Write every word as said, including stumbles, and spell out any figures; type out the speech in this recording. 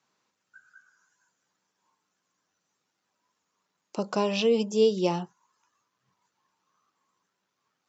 покажи где я